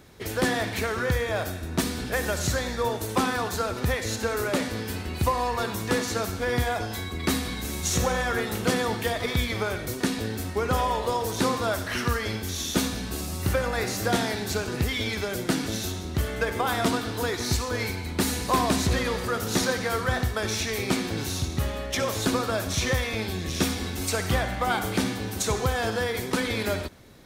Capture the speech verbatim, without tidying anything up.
Their career in the single files of history fall and disappear, swearing they'll get even with all those other creeps, Philistines and heathens. They violently sleep or steal from cigarette machines just for the change to get back to where they've been.